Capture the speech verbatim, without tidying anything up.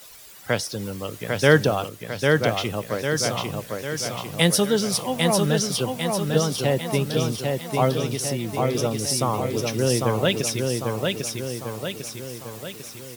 Preston and Logan, Preston their dog, Logan, their dog, actually help write, their dog, actually help write, their dog. And so there's this overall message of Bill and Ted thinking our legacy lies on the song, which really their legacy, really their legacy, really their legacy, really their legacy.